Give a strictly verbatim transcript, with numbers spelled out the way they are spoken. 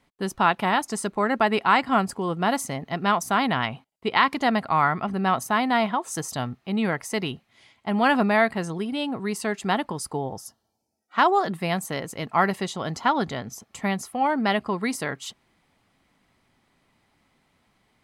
This podcast is supported by the Icahn School of Medicine at Mount Sinai, the academic arm of the Mount Sinai Health System in New York City, and one of America's leading research medical schools. How will advances in artificial intelligence transform medical research?